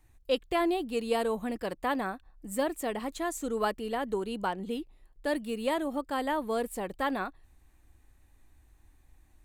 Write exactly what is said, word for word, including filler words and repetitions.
एकट्याने गिर्यारोहण करताना जर चढाच्या सुरुवातीला दोरी बांधली तर गिर्यारोहकाला वर चढताना